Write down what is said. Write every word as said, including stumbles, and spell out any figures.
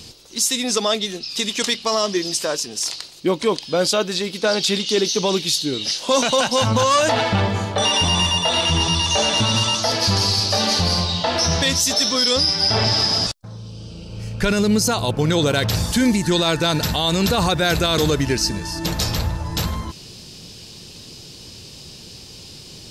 İstediğiniz zaman gelin. Kedi köpek falan verin isterseniz. Yok yok, ben sadece iki tane çelik yelekli balık istiyorum. Pet City buyurun. Kanalımıza abone olarak tüm videolardan anında haberdar olabilirsiniz.